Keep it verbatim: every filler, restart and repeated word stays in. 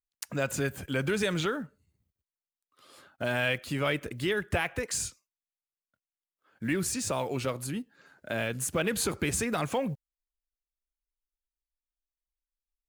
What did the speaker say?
That's it. Le deuxième jeu, euh, qui va être Gear Tactics, lui aussi sort aujourd'hui, euh, disponible sur P C. Dans le fond,